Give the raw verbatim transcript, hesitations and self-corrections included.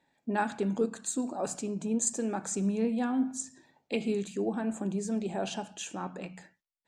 Nach dem Rückzug aus den Diensten Maximilians erhielt Johann von diesem die Herrschaft Schwabegg.